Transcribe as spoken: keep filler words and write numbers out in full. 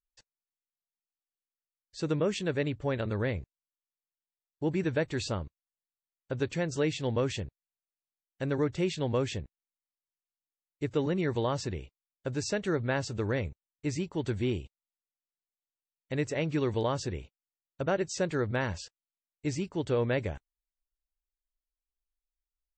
So the motion of any point on the ring will be the vector sum of the translational motion and the rotational motion if the linear velocity of the center of mass of the ring is equal to v, and its angular velocity about its center of mass is equal to omega.